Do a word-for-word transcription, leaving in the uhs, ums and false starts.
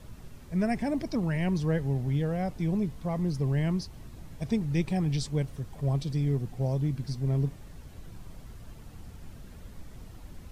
And then I kind of put the Rams right where we are at. The only problem is the Rams, I think they kind of just went for quantity over quality, because when I look